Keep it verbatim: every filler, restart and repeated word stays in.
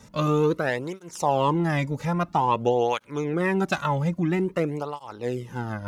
เออ แต่นี่มันซ้อมไง กูแค่มาต่อบท มึงแม่งก็จะเอาให้กูเล่นเต็มตลอดเลย ห่า